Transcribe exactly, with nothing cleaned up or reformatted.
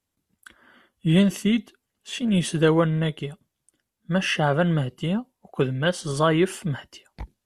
Gan-t-id sin yisdawanen-agi: Mass Caɛban Mahdi akked Mass Ẓayef Mahdi.